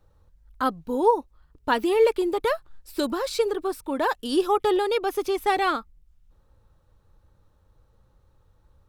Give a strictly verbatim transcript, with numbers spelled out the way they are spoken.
అబ్బో! పదేళ్ల కిందట సుభాష్ చంద్రబోస్ కూడా ఈ హోటల్లోనే బస చేసారా?